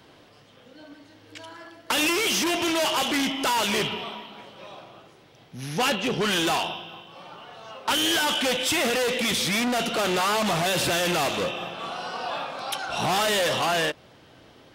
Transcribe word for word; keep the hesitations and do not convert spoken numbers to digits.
अली इब्न अबी तालिब वजहुल्लाह, अल्लाह के चेहरे की जीनत का नाम है ज़ैनब। हाय हाय